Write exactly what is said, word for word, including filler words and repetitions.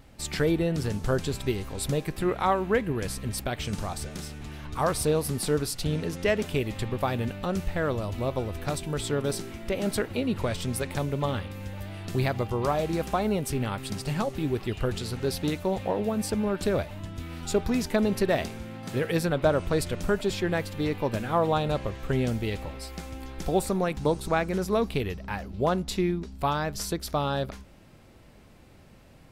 Trade-ins and purchased vehicles make it through our rigorous inspection process. Our sales and service team is dedicated to provide an unparalleled level of customer service to answer any questions that come to mind. We have a variety of financing options to help you with your purchase of this vehicle or one similar to it. So please come in today. There isn't a better place to purchase your next vehicle than our lineup of pre-owned vehicles. Folsom Lake Volkswagen is located at one two five six five